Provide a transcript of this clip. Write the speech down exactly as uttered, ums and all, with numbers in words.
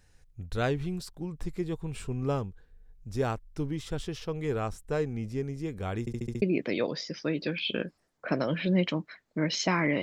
driving school থেকে যখন শুনলাম যে আত্মবিশ্বাসের সঙ্গে রাস্তায় নিজে নিজে গাড়ি 的游戏，所以就是可能是那种就是吓人